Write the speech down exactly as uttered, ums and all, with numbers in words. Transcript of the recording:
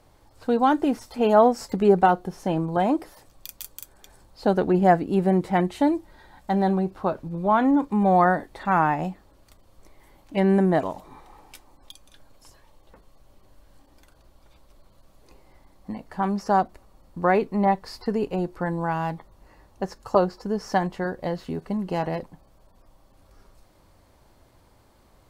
So we want these tails to be about the same length so that we have even tension. And then we put one more tie in the middle. And it comes up right next to the apron rod, as close to the center as you can get it.